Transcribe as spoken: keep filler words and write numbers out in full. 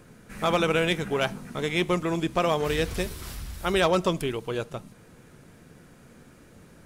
Ah, vale, pero tenéis que curar. Aunque aquí, por ejemplo, en un disparo va a morir este. Ah, mira, aguanta un tiro, pues ya está.